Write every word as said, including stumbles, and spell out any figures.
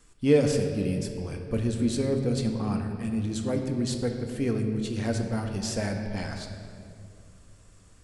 Yes, said Gideon Spilett, but his reserve does him honor, and it is right to respect the feeling which he has about his sad past.